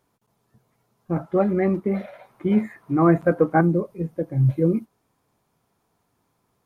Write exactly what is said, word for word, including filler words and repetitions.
Actualmente, Kiss no está tocando esta canción